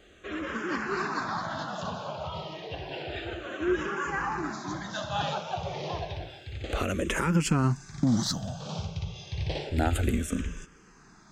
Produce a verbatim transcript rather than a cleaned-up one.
Parlamentarischer Uso. Nachlesen.